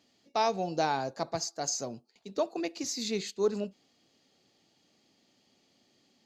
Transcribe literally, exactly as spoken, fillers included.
Participavam da capacitação. Então como é que esses gestores vão